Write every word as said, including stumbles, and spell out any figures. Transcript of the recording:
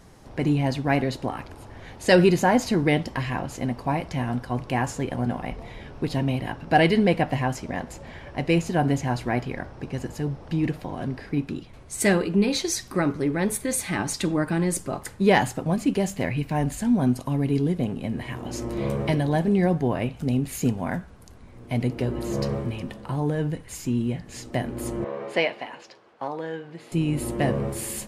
but he has writer's block. So he decides to rent a house in a quiet town called Gasly, Illinois, which I made up. But I didn't make up the house he rents. I based it on this house right here because it's so beautiful and creepy. So Ignatius Grumpley rents this house to work on his book. Yes, but once he gets there, he finds someone's already living in the house. An eleven-year-old boy named Seymour and a ghost named Olive C. Spence. Say it fast. Olive C. Spence.